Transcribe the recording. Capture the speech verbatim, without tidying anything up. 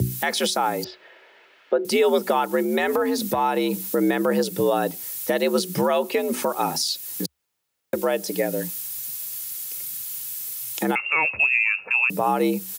exercise. But deal with God. Remember his body, remember his blood, that it was broken for us. And the bread together. And our body